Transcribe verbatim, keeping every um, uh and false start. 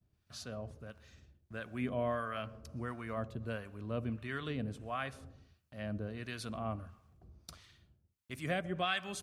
myself that that we are uh, where we are today. We love him dearly and his wife, and uh, it is an honor. If you have your Bibles,